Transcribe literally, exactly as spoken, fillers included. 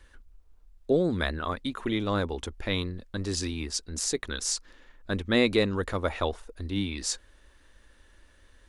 All men are equally liable to pain and disease and sickness, and may again recover health and ease.